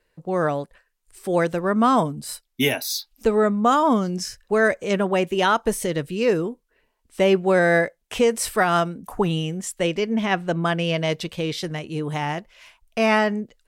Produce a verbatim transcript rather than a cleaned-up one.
world for the Ramones. Yes. The Ramones were, in a way, the opposite of you. They were kids from Queens. They didn't have the money and education that you had. And